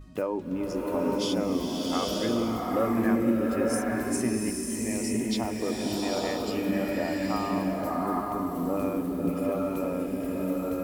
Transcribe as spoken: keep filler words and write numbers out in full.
dope music on the show. I'm really loving how people just sending emails to the chop up email at gmail dot com. I'm really feeling love, really feeling love.